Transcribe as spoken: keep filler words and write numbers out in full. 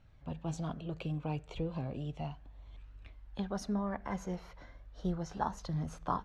but was not looking right through her either. It was more as if he was lost in his thoughts.